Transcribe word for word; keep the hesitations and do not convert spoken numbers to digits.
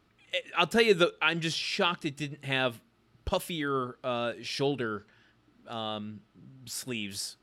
I'll tell you, the, I'm just shocked it didn't have puffier uh, shoulder um, sleeves